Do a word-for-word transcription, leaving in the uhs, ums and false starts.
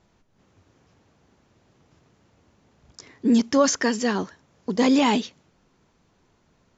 Не то сказал, удаляй!